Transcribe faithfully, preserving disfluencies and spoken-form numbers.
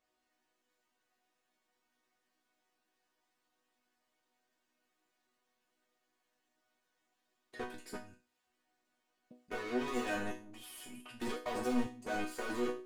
Böyle yani bir, bir adım yani sadece